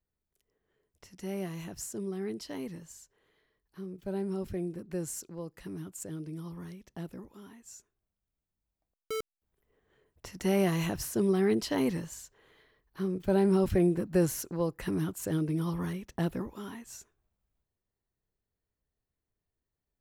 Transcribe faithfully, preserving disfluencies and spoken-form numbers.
Today I have some laryngitis, um, but I'm hoping that this will come out sounding all right otherwise. Today I have some laryngitis, um, but I'm hoping that this will come out sounding all right otherwise.